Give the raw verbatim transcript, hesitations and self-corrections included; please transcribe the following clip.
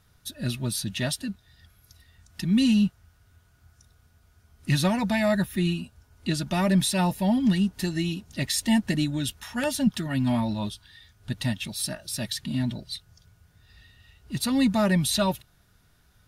as was suggested. To me, his autobiography is about himself only to the extent that he was present during all those potential sex scandals. It's only about himself